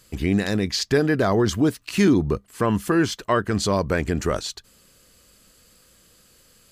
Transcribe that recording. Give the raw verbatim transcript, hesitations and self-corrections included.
and extended hours with Cube from First Arkansas Bank and Trust.